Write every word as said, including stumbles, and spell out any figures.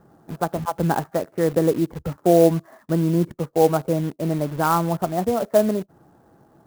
it's like it happen that affects your ability to perform when you need to perform, like in, in an exam or something. I think like so many